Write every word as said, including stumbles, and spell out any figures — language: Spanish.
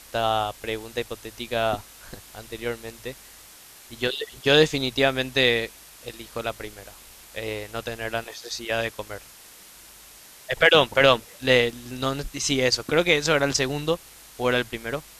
esta pregunta hipotética anteriormente. Y yo, yo definitivamente elijo la primera, eh, no tener la necesidad de comer. Eh, perdón, perdón, le, no, sí, eso, creo que eso era el segundo o era el primero.